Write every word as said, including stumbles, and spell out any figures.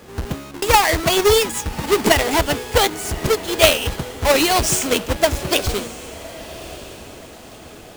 Yar, mateys! You better have a good spooky day, or you'll sleep with the fishes!